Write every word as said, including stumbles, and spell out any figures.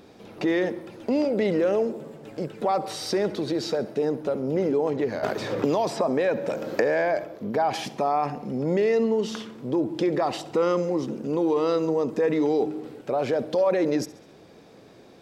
que um bilhão e quatrocentos e setenta milhões de reais. Nossa meta é gastar menos do que gastamos no ano anterior. Trajetória inicial.